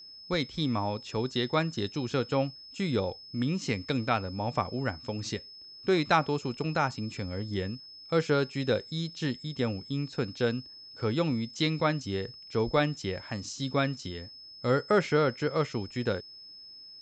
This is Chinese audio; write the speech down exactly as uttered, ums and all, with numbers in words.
为剃毛球节关节注射中具有明显更大的毛发污染风险。对于大多数中大型犬而言， 二十二 G 的一至一点五英寸针可用于肩关节、肘关节和膝关节，而二十二至二十五 G 的